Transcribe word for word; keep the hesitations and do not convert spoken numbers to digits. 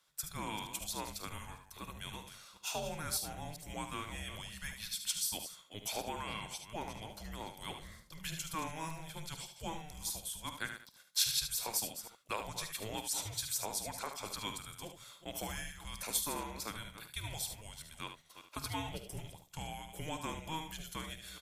그 조사한 자료를 따르면 하원에서는 공화당이 뭐 이백이십칠 석 어, 과반을 확보하는 건 분명하고요. 민주당은 현재 확보한 의석수가 백칠십사 석, 나머지 경합 삼십사 석을 다 가져가더라도 어, 거의 그 다수당 자리를 뺏기는 것으로 보여집니다. 하지만 뭐 공, 저, 공화당과 민주당이